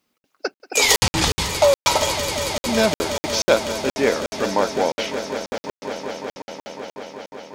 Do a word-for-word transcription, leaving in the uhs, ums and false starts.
Never accept a dare from Mark Walsh.